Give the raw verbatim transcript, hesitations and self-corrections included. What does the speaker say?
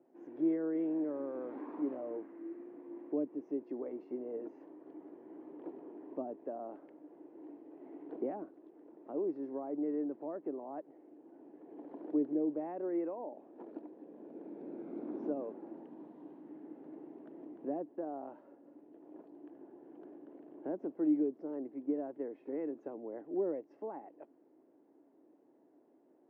gearing or, you know, what the situation is. But, uh, yeah, I was just riding it in the parking lot with no battery at all. So, that's, uh, that's a pretty good sign if you get out there stranded somewhere where it's flat.